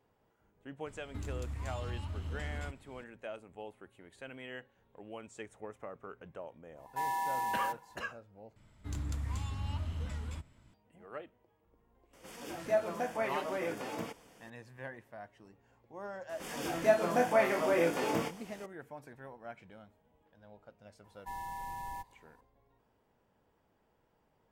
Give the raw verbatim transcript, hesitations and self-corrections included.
three point seven kilocalories per gram, two hundred thousand volts per cubic centimeter, or one sixth horsepower per adult male. I think it's seven volts, seven thousand volts. You were right. And it's very factually. We're at... Let me hand over your phone so I can figure out what we're actually doing. And then we'll cut the next episode. Sure.